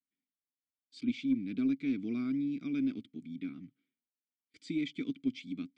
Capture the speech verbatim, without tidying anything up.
Slyším nedaleké volání, ale neodpovídám. Chci ještě odpočívat.